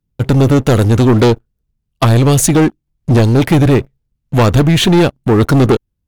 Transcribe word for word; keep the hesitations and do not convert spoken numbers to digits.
തട്ടുന്നത് തടഞ്ഞതുകൊണ്ട് അയൽവാസികൾ ഞങ്ങൾക്കെതിരെ വധഭീഷണിയാ മുഴക്കുന്നത്.